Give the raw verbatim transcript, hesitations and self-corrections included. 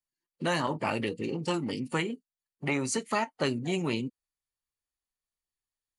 nơi hỗ trợ điều trị ung thư miễn phí, đều xuất phát từ duy nguyện